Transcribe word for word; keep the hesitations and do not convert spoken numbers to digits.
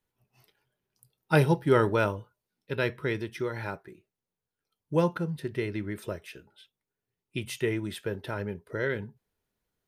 I hope you are well, and I pray that you are happy. Welcome to Daily Reflections. Each day we spend time in prayer and